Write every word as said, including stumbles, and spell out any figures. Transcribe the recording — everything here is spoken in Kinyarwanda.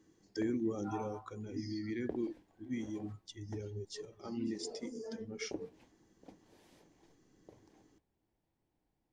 Leta y'u Rwanda irahakana ibi birego bikubiye mu cegeranyo ca Amnesty International.